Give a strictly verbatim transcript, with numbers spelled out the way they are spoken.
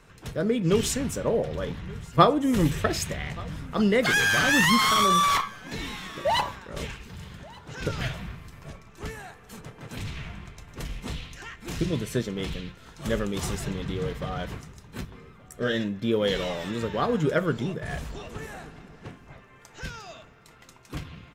That made no sense at all. Like, why would you even press that? I'm negative. Why would you kind of... Bro. People's decision making never makes sense to me in D O A five. Or in D O A at all. I'm just like, why would you ever do that?